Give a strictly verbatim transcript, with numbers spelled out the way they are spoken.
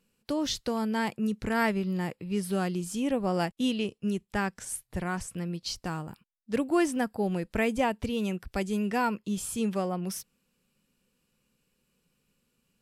то, что она неправильно визуализировала или не так страстно мечтала. Другой знакомый, пройдя тренинг по деньгам и символам успеха,